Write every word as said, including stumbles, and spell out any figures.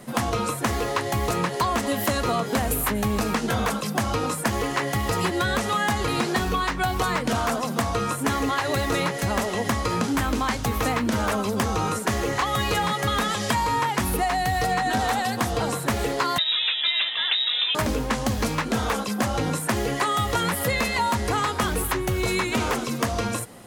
for sale. All the favor blessing, not for sale. Emmanuel, now my provider, now my way maker, now my defender. On your market, not for sale. Not for sale. Come and see, oh, come and see.